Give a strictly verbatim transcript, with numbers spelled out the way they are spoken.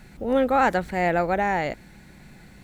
ว่ามันก็อาจจะแฟร์เราก็ได้